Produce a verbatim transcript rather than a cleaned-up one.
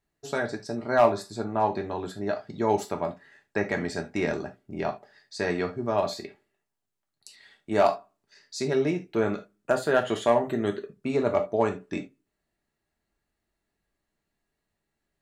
usein sitten sen realistisen, nautinnollisen ja joustavan tekemisen tielle, ja se ei ole hyvä asia. Ja siihen liittyen tässä jaksossa onkin nyt piilevä pointti